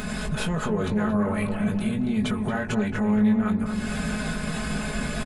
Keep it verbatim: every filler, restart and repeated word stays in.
The circle is narrowing, and the Indians are gradually drawing in on them.